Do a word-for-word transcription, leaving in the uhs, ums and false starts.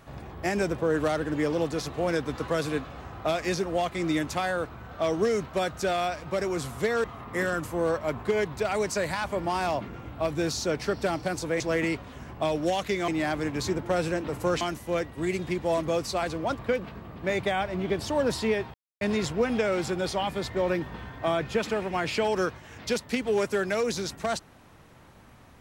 End of the parade route are going to be a little disappointed that the president uh, isn't walking the entire uh, route, but uh, but it was very, Aaron, for a good, I would say, half a mile of this uh, trip down Pennsylvania. Lady uh, walking on the avenue to see the president, the first on foot, greeting people on both sides, and one could make out, and you can sort of see it in these windows in this office building uh, just over my shoulder, just people with their noses pressed